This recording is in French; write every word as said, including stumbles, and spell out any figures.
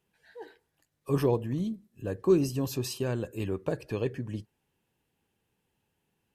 Aujourd'hui, la cohésion sociale et le pacte républicain